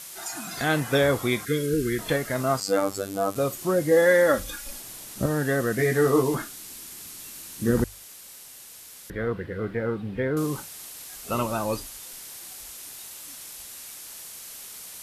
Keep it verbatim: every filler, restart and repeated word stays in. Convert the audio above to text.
And there we go, we've taken ourselves another frigate. Oh, doo-ba-dee-doo. Doo-ba-doo-doo-doo-doo. Don't know what that was.